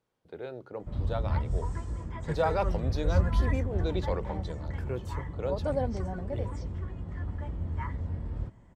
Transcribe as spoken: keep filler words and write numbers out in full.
들은 그런 부자가 아니고 부자가 검증한 피비분들이 저를 검증한 그렇죠. 그런 어떤 사람들이 사는 게 됐지.